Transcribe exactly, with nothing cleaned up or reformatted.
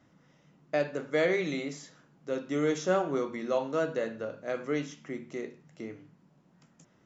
at the very least the duration will be longer than the average cricket game